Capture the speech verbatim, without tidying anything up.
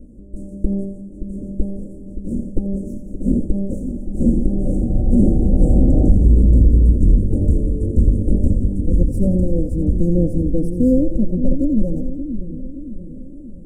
Aquests són els motius d'estiu que compartim durant